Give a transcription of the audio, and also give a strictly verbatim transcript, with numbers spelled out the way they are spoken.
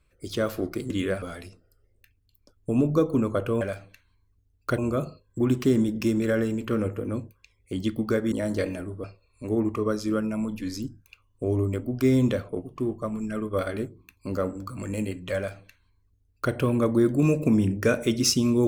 ekyafuuka ennyirira baali. Omugga guno Katonda Katonga guliko emigga emirala emitonotono egigugabye ennyanja Naluba ng'olutobazi lwa Namujjuzi, olwo ne gugenda okutuuka mu Nalubaale nga mugga munene ddala. Katonga gwe gumu ku migga egisinga